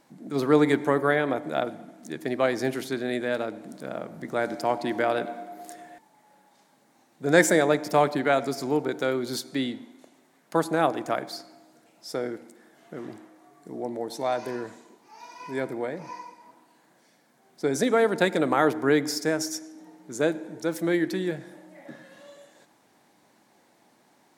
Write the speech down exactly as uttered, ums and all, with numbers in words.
It was a really good program. I, I, if anybody's interested in any of that, I'd uh, be glad to talk to you about it. The next thing I'd like to talk to you about just a little bit, though, is just be personality types. So um, one more slide there the other way. So has anybody ever taken a Myers-Briggs test? Is that, is that familiar to you?